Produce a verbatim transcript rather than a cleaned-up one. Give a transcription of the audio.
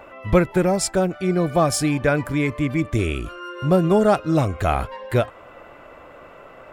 berteraskan inovasi dan kreativiti, mengorak langkah ke